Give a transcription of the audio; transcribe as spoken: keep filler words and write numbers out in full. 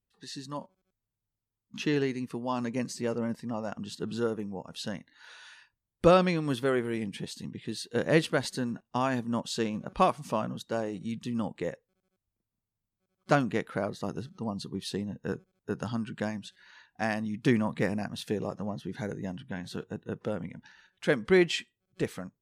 This is not cheerleading for one against the other or anything like that. I'm just observing what I've seen. Birmingham was very, very interesting because at Edgbaston, I have not seen, apart from finals day, you do not get, don't get crowds like the, the ones that we've seen at, at, at the one hundred games, and you do not get an atmosphere like the ones we've had at the one hundred games at, at, at Birmingham. Trent Bridge, different.